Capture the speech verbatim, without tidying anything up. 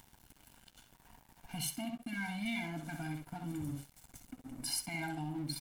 I stayed there a year, but I couldn't stay alone.